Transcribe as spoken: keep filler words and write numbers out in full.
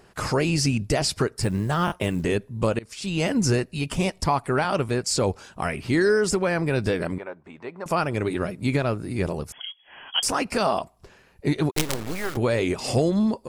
crazy desperate to not end it, but if she ends it, you can't talk her out of it. So, all right, here's the way I'm going to do it. I'm going to be dignified. I'm going to be right. You got to, you got to live. It's like, uh, in a weird way, home